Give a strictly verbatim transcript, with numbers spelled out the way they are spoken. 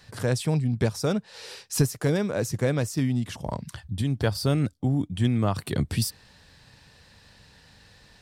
création d'une personne. Ça, c'est quand même, c'est quand même assez unique, je crois. D'une personne ou d'une marque, puisque